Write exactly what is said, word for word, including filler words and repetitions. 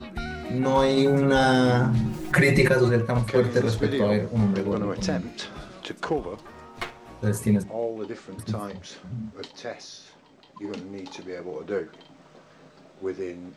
no hay una crítica social tan fuerte respecto a ver un hombre gordo. Entonces tienes all the different types of tests you're going to need to be able to do within